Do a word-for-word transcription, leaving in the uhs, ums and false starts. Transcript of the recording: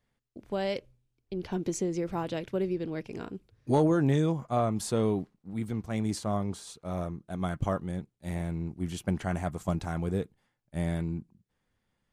What encompasses your project? What have you been working on? Well, we're new, um, so we've been playing these songs um, at my apartment, and we've just been trying to have a fun time with it. And